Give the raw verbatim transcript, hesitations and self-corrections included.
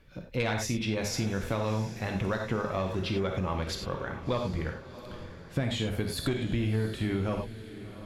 A I C G S Senior Fellow and Director of the Geoeconomics Program. Welcome, Peter. Thanks, Jeff. It's good to be here to help